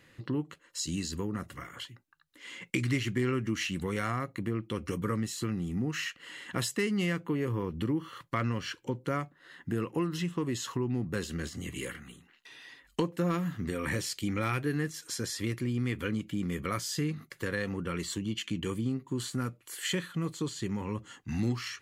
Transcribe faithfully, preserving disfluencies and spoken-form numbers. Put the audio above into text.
tluk s jízvou na tváři. I když byl duší voják, byl to dobromyslný muž a stejně jako jeho druh, panoš Ota, byl Oldřichovi z Chlumu bezmezně věrný. Ota byl hezký mládenec se světlými vlnitými vlasy, které mu dali sudičky do vínku snad všechno, co si mohl muž